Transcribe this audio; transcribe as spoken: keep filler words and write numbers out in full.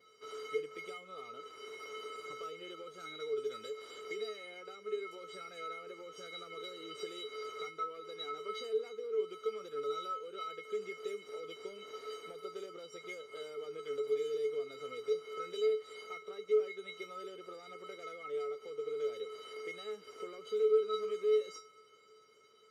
എടുപ്പിക്കാവുന്നതാണ്. അപ്പോൾ അതിൻ്റെ ഒരു പോർഷൻ അങ്ങനെ കൊടുത്തിട്ടുണ്ട്. പിന്നെ ഏഴാമിൻ്റെ ഒരു പോർഷനാണ്. ഏഴാമിൻ്റെ പോർഷനൊക്കെ നമുക്ക് യൂഷ്വലി കണ്ട പോലെ തന്നെയാണ്. പക്ഷേ എല്ലാത്തിനും ഒരു ഒതുക്കം വന്നിട്ടുണ്ട്. നല്ല ഒരു അടുക്കും ചിട്ടയും ഒതുക്കവും മൊത്തത്തിൽ ബ്രസയ്ക്ക് വന്നിട്ടുണ്ട് പുതിയതിലേക്ക് വന്ന സമയത്ത്. ഫ്രണ്ടിൽ അട്രാക്റ്റീവായിട്ട് നിൽക്കുന്നതിൽ ഒരു പ്രധാനപ്പെട്ട ഘടകമാണ് ഈ അടക്കം ഒതുക്കുന്നതിൻ്റെ കാര്യം. പിന്നെ ഫുൾ ഓപ്ഷനിലേക്ക് വരുന്ന സമയത്ത്